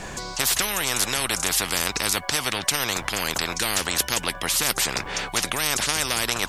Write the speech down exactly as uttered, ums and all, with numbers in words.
Historians noted this event as a pivotal turning point in Garvey's public perception, with Grant highlighting its